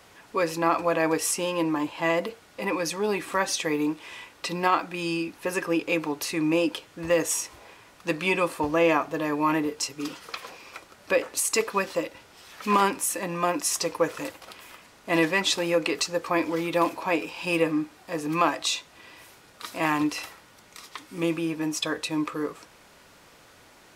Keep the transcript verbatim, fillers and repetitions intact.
was not what I was seeing in my head, and it was really frustrating to not be physically able to make this the beautiful layout that I wanted it to be. But stick with it. Months and months stick with it. And eventually you'll get to the point where you don't quite hate them as much, and maybe even start to improve.